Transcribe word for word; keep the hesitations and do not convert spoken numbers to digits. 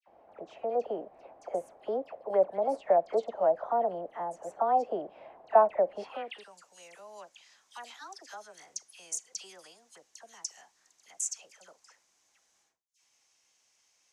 opportunity to speak with Minister of Digital Economy and Society, Doctor Peter Dudong-Kulirot, on how the government is dealing with the matter. Let's take a look.